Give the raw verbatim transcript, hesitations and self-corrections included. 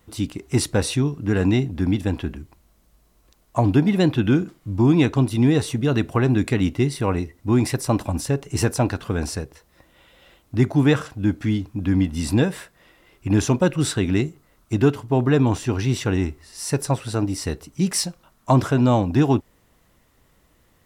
politiques et spatiaux de l'année deux mille vingt-deux. En deux mille vingt-deux, Boeing a continué à subir des problèmes de qualité sur les Boeing sept cent trente-sept et sept cent quatre-vingt-sept. Découverts depuis deux mille dix-neuf, ils ne sont pas tous réglés et d'autres problèmes ont surgi sur les sept cent soixante-dix-sept X, entraînant des retours